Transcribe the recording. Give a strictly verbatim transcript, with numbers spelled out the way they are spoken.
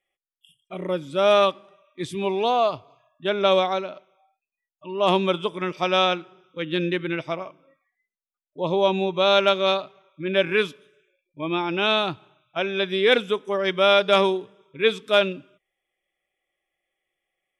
الرزاق اسم الله جل وعلا. اللهم ارزقنا الحلال وجنبنا الحرام، وهو مبالغة من الرزق، ومعناه الذي يرزق عباده رزقا